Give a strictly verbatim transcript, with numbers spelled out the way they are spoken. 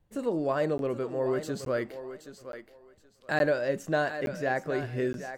to the line a little bit more, which is like, I don't. It's not exactly his